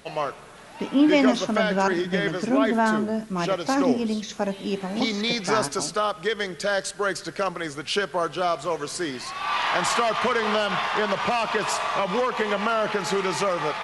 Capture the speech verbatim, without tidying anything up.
De inwoners van het dorp willen terugdwalen, maar de paghielings voor het even He needs us to stop giving tax breaks to companies that ship our jobs overseas and start putting them in the pockets of working Americans who deserve it.